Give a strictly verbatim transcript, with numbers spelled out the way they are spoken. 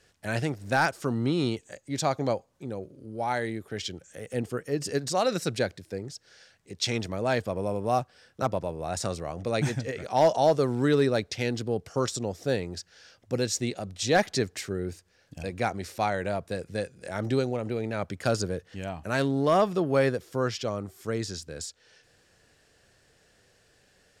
And I think that for me, you're talking about, you know, why are you a Christian? And for it's it's a lot of the subjective things. It changed my life, blah, blah, blah, blah, blah. Not blah, blah, blah, blah. That sounds wrong. But like it, it, all, all the really like tangible, personal things. But it's the objective truth yeah. that got me fired up, that that I'm doing what I'm doing now because of it. Yeah. And I love the way that First John phrases this.